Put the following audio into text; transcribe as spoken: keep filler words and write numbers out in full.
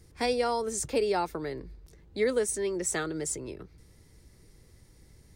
Hey y'all, this is Katie Offerman. You're listening to Sound of Missing You.